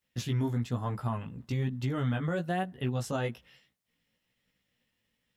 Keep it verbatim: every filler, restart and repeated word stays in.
actually moving to Hong Kong. Do you do you remember that? It was like